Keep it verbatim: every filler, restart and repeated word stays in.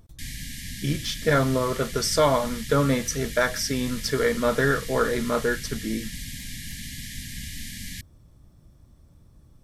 Each download of the song donates a vaccine to a mother or a mother-to-be.